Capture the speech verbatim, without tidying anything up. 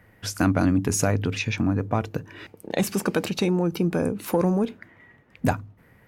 stăm pe anumite site-uri și așa mai departe. Ai spus că petreceai mult timp pe forumuri? Da.